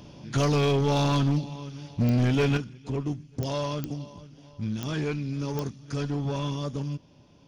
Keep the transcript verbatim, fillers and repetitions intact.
കളവാനും നിലനെ കൊടുപ്പാനും നായന്നവർക്കനുവാദം